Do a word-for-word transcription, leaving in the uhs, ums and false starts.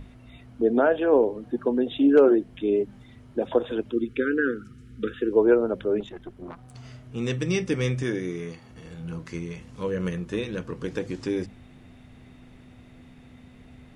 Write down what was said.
de mayo, estoy convencido de que la Fuerza Republicana va a ser gobierno de la provincia de Tucumán. Independientemente de lo que, obviamente, la propuesta que ustedes